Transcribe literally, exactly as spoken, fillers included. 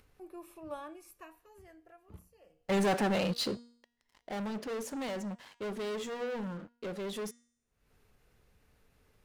com o que o fulano está fazendo para você. Exatamente. É muito isso mesmo. Eu vejo, eu vejo